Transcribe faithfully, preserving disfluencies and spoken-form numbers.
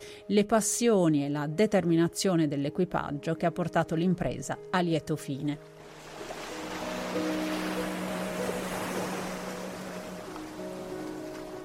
le passioni e la determinazione dell'equipaggio che ha portato l'impresa a lieto fine.